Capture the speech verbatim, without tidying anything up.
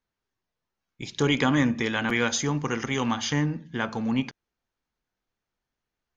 Históricamente, la navegación por el río Mayenne la comunica